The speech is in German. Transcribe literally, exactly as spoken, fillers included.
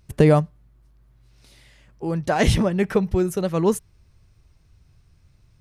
Digga. Und da ich meine Komposition einfach los